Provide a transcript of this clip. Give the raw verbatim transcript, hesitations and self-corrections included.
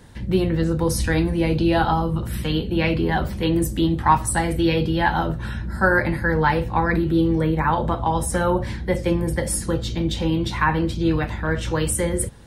The invisible string, the idea of fate, the idea of things being prophesized, the idea of her and her life already being laid out, but also the things that switch and change having to do with her choices.